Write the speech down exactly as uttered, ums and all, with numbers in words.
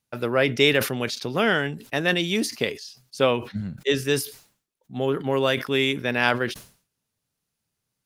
have the right data from which to learn, and then a use case. So mm-hmm. is this more, more likely than average